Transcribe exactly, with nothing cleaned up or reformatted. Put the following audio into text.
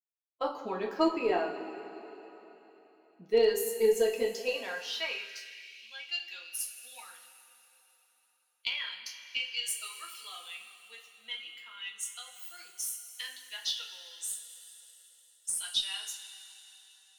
A cornucopia. This is a container shaped like a goat's horn, and it is overflowing with many kinds of fruits and vegetables, such as